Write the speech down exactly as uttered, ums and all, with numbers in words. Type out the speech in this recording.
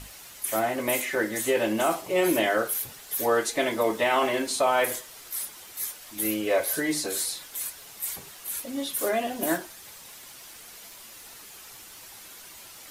Trying to make sure you get enough in there where it's going to go down inside the uh, creases. And just put it in there.